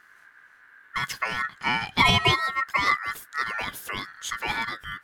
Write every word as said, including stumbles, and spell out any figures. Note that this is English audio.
That's fine. Uh, I don't know if I'm a player with any of my friends. If I had a